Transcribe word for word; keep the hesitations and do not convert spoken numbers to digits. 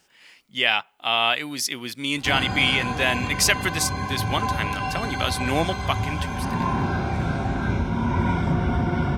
Yeah, uh, it was it was me and Johnny B, and then except for this this one time that I'm telling you about, it was normal fucking Tuesday.